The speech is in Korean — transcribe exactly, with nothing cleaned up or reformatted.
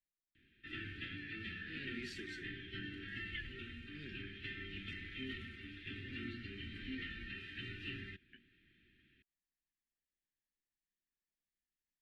음, 있어, 있어.